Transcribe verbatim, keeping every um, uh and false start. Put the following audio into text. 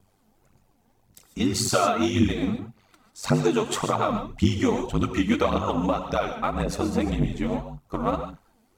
일사이일 상대적 초라함, 비교. 저도 비교당하는 엄마, 딸, 아내, 선생님이죠. 그러나